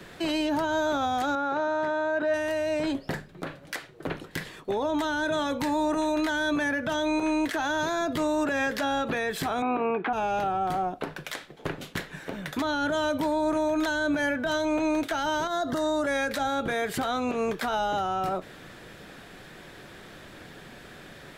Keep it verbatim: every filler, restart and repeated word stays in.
ও মার গুরু নামের ডঙ্কা দূরে যাবে শঙ্কা মার গুরু নামের ডঙ্কা দূরে যাবে শঙ্কা